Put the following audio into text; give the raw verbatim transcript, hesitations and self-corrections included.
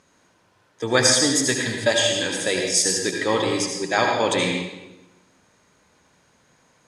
The Westminster Confession of Faith says that God is without body,